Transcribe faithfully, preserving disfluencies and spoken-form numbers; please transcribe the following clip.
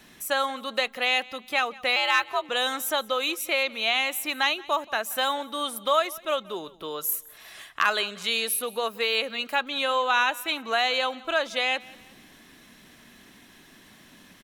do decreto que altera a cobrança do I C M S na importação dos dois produtos. Além disso, o governo encaminhou à Assembleia um projeto